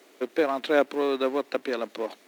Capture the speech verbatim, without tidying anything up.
per entrer à, d'avoir tapé à la porte.